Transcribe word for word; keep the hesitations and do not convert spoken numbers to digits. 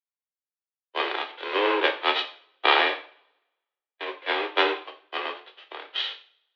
One afternoon there passed by in camp one of the tribes.